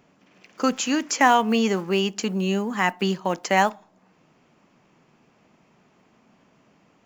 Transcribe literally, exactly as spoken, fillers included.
Could you tell me the way to New Happy Hotel?